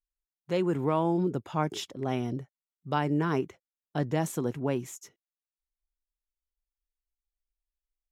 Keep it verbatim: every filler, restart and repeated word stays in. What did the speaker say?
They would roam the parched land, by night a desolate waste.